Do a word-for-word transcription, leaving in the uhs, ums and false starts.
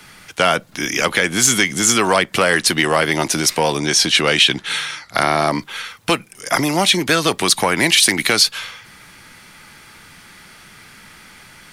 that, okay, this is the this is the right player to be arriving onto this ball in this situation. Um, but, I mean, watching the build-up was quite interesting because